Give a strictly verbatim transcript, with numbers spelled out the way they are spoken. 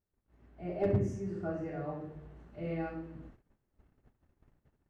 É, é preciso fazer algo. É,